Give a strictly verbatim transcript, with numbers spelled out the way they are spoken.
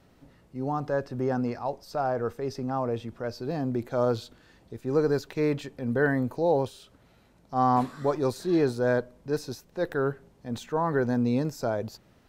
You want that to be on the outside or facing out as you press it in, because if you look at this cage and bearing close, um, what you'll see is that this is thicker and stronger than the insides.